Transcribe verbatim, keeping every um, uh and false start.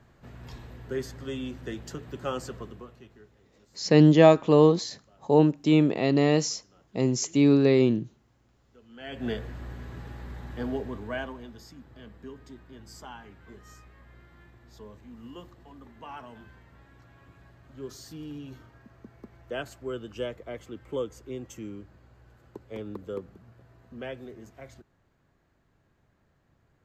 Basically, they took the concept of the butt kicker. Senja Close, Home Team N S, and Steel Lane. The magnet and what would rattle in the seat and built it inside this. So if you look on the bottom, you'll see that's where the jack actually plugs into, and the magnet is actually